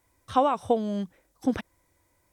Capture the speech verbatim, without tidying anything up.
เขาอ่ะคงคง